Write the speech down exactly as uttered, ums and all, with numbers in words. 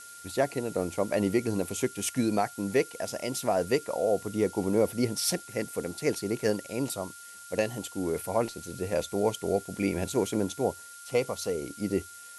hvis jeg kender Donald Trump, han i virkeligheden har forsøgt at skyde magten væk, altså ansvaret væk over på de her guvernører, fordi han simpelthen fundamentalt set ikke havde en anelse om, hvordan han skulle forholde sig til det her store, store problem. Han så simpelthen en stor tabersag i det.